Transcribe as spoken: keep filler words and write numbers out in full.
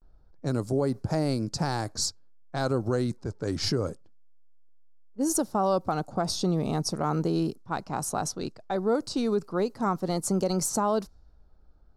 and avoid paying tax at a rate that they should. This is a follow-up on a question you answered on the podcast last week. I wrote to you with great confidence in getting solid